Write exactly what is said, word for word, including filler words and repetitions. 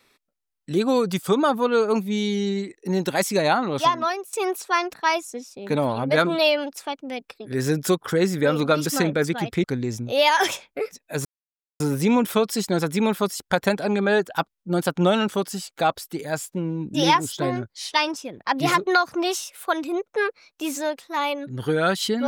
Lego, die Firma wurde irgendwie in den dreißiger Jahren oder so. Ja, neunzehnhundertzweiunddreißig. Irgendwie. Genau. Haben wir haben, im Zweiten Weltkrieg. Wir sind so crazy, wir nee, haben sogar ein bisschen bei Wikipedia gelesen. Ja. Also siebenundvierzig, neunzehnhundertsiebenundvierzig Patent angemeldet, ab neunzehnhundertneunundvierzig gab es die ersten Die ersten Steinchen. Aber die, die hatten noch nicht von hinten diese kleinen Röhrchen.